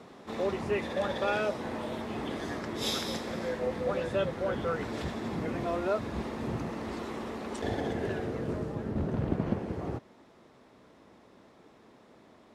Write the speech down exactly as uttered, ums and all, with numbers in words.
forty-six point five. twenty-seven point three. Everything loaded up?